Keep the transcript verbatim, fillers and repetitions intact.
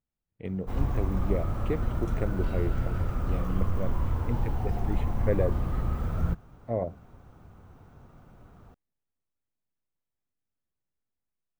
انه انت وياه كيف بدكم تكملوا هاي الحياة؟ يعني مثلا انت بدك تعيش ببلد. اه.